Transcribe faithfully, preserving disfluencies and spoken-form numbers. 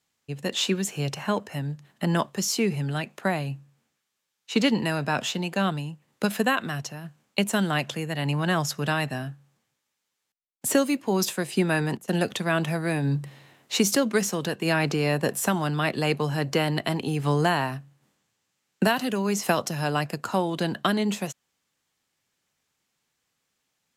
that she was here to help him and not pursue him like prey. She didn't know about Shinigami, but for that matter, it's unlikely that anyone else would either. Sylvie paused for a few moments and looked around her room. She still bristled at the idea that someone might label her den an evil lair. That had always felt to her like a cold and uninteresting